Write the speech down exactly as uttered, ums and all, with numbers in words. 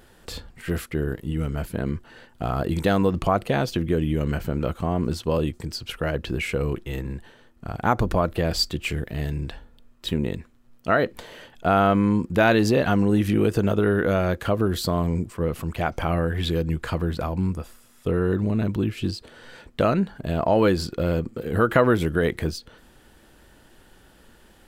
Drifter U M F M. Uh, you can download the podcast if you go to U M F M dot com as well. You can subscribe to the show in uh, Apple Podcasts, Stitcher, and TuneIn. All right. Um, that is it. I'm going to leave you with another uh, cover song for, from Cat Power. She's got a new covers album, the third one I believe she's done. Uh, always, uh, her covers are great because